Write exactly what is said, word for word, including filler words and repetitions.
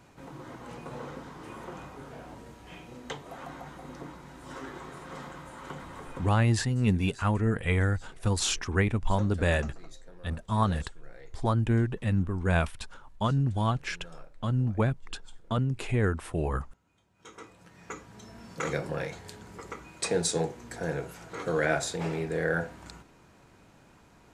Rising in the outer air, fell straight upon the bed, and on it, plundered and bereft, unwatched, unwept, uncared for. I got my tinsel kind of harassing me there.